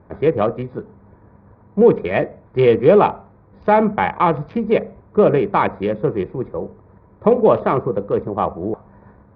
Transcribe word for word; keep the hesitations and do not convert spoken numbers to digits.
协调机制，目前解决了三百二十七件各类大企业涉税诉求。通过上述的个性化服务，